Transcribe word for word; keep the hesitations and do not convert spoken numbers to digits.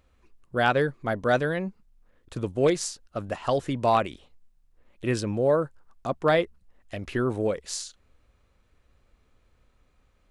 Rather, my brethren, to the voice of the healthy body. It is a more upright and pure voice.